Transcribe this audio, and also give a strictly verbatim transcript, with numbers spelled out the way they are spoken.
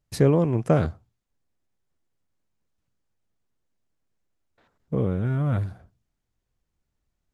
Barcelona, não tá? Pô, é, ué.